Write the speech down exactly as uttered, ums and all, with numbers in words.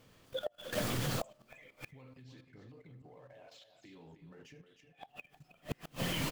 What is it you're looking for? Asked the old merchant.